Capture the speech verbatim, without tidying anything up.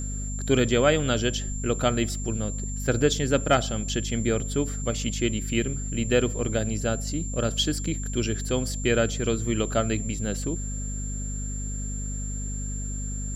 które działają na rzecz lokalnej wspólnoty. Serdecznie zapraszam przedsiębiorców, właścicieli firm, liderów organizacji oraz wszystkich, którzy chcą wspierać rozwój lokalnych biznesów